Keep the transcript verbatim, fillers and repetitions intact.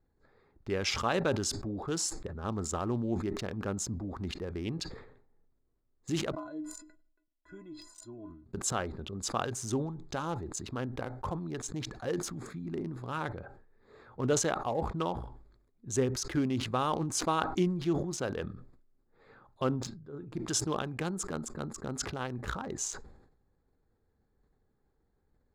Der Schreiber des Buches, der Name Salomo wird ja im ganzen Buch nicht erwähnt, sich aber als Königssohn bezeichnet, und zwar als Sohn Davids. Ich meine, da kommen jetzt nicht allzu viele in Frage. Und dass er auch noch selbst König war, und zwar in Jerusalem. Und da gibt es nur einen ganz, ganz, ganz, ganz kleinen Kreis.